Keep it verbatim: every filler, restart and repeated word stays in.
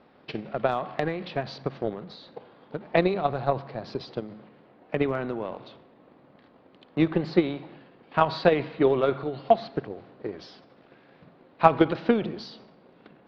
about N H S performance than any other healthcare system anywhere in the world. You can see how safe your local hospital is, how good the food is,